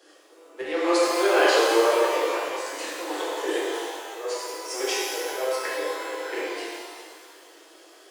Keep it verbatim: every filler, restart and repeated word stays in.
Да я просто не начал говорить. Просто звучит как арабская хрень.